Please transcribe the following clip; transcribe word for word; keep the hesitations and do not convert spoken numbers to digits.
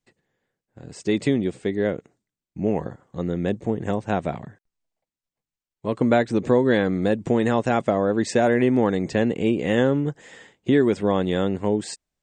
Uh, stay tuned. You'll figure out more on the MedPoint Health Half Hour. Welcome back to the program, MedPoint Health Half Hour, every Saturday morning, ten a.m., here with Ron Young, host